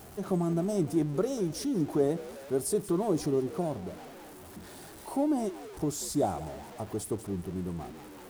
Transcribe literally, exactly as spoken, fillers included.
I comandamenti, Ebrei cinque, versetto nove ce lo ricorda. Come possiamo, a questo punto mi domando,